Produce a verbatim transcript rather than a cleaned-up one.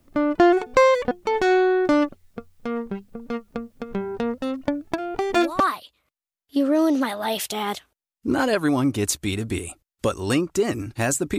Why? You ruined my life, Dad. Not everyone gets B two B, but LinkedIn has the people.